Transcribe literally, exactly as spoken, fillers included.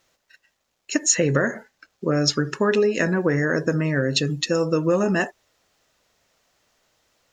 Kitzhaber was reportedly unaware of the marriage until the Willamette